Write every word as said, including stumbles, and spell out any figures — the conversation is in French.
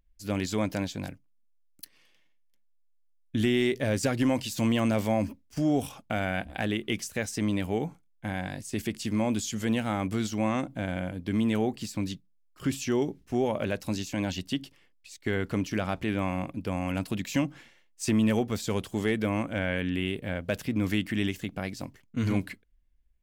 dans les eaux internationales. Les euh, arguments qui sont mis en avant pour euh, aller extraire ces minéraux, euh, c'est effectivement de subvenir à un besoin euh, de minéraux qui sont dits cruciaux pour la transition énergétique, puisque, comme tu l'as rappelé dans, dans l'introduction, ces minéraux peuvent se retrouver dans euh, les euh, batteries de nos véhicules électriques, par exemple. Mmh. Donc,